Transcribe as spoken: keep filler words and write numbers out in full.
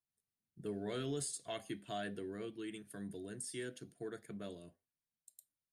The Royalists occupied the road leading from Valencia to Porto Cabello.